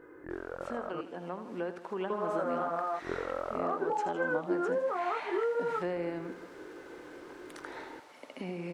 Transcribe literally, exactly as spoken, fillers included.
זה, אבל אני לא, לא את כולם, אז אני רק רוצה לומר את זה. ו...